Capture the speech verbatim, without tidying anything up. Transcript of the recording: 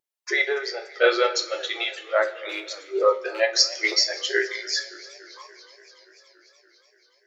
Traders and peasants continued to act trades throughout the next three centuries.